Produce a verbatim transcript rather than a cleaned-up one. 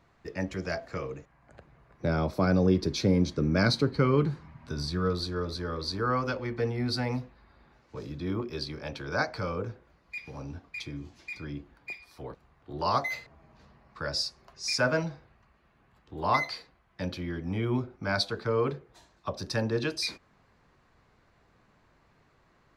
to enter that code. Now finally, to change the master code, the zero zero zero zero that we've been using, what you do is you enter that code, one, two, three, four, lock, press seven, lock, enter your new master code, up to ten digits.